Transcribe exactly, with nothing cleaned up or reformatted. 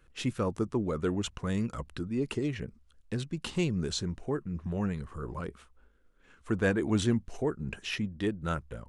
She felt that the weather was playing up to the occasion, as became this important morning of her life. For that it was important she did not doubt.